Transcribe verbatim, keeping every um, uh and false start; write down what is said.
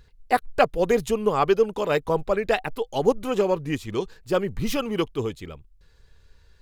একটা পদের জন্য আবেদন করায় কোম্পানিটা এত অভদ্র জবাব দিয়েছিল যে আমি ভীষণ বিরক্ত হয়েছিলাম।